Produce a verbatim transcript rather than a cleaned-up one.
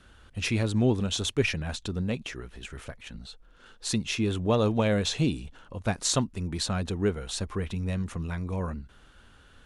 and she has more than a suspicion as to the nature of his reflections, since she is well aware as he of that something besides a river separating them from Llangorren.